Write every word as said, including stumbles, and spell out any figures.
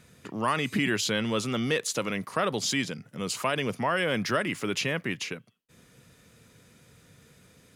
Ronnie Peterson was in the midst of an incredible season and was fighting with Mario Andretti for the championship.